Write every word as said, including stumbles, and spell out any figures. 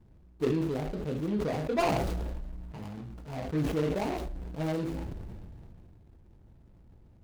getting lots of opinions at the bar. Um, I appreciate that, and